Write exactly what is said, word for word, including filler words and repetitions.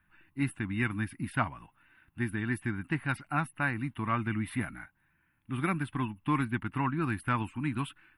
este viernes y sábado, desde el este de Texas hasta el litoral de Luisiana. Los grandes productores de petróleo de Estados Unidos